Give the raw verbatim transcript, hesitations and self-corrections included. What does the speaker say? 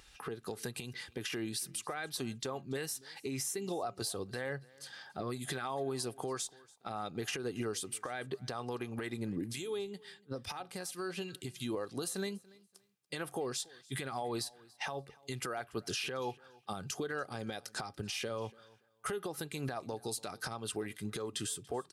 Critical Thinking. Make sure you subscribe so you don't miss a single episode there. Uh, you can always, of course, uh, make sure that you're subscribed, downloading, rating, and reviewing the podcast version if you are listening. And of course, you can always help interact with the show on Twitter. I'm at The Coppin Show. critical thinking dot locals dot com is where you can go to support